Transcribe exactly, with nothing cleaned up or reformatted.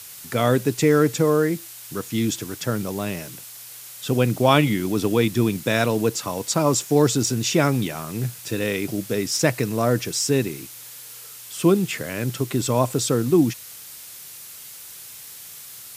guard the territory, refuse to return the land. So when Guan Yu was away doing battle with Cao Cao's forces in Xiangyang, today Hubei's second largest city, Sun Quan took his officer Lu